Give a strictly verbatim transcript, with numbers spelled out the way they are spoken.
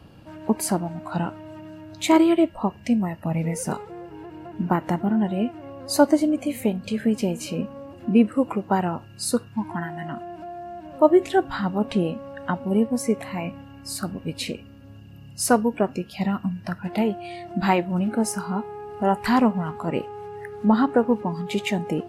उत्सव मुखर चारिआडे भक्तिमय परिवेश वातावरण रे सते जेमिति फेंटी होई जाइछे विभु कृपार सूक्ष्म कणा मान पवित्र भावटीए आपुरी बसी थाए सबु किछि सबु प्रतीक्षार अंत घटाई भाई भौणी सह रथारोहण करे महाप्रभु पहुंचीचंती